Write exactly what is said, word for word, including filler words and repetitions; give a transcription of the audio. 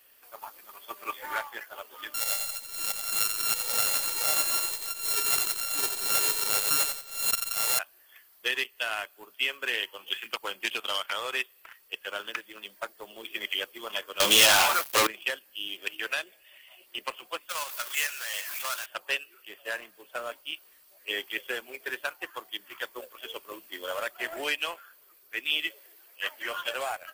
estamos haciendo nosotros y gracias a la presencia de ver esta curtiembre con trescientos cuarenta y ocho trabajadores este, realmente tiene un impacto muy significativo en la economía provincial y regional, y por supuesto también eh, todas las A P E N que se han impulsado aquí, eh, que es muy interesante porque implica todo un proceso productivo. La verdad que es bueno venir eh, y observar